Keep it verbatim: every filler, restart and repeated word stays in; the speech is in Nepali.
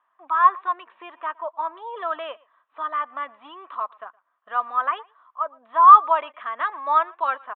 बालसमिक सिरकाको अमिलोले सलादमा जिङ थप्छ र मलाई अझ बढी खान मन पर्छ।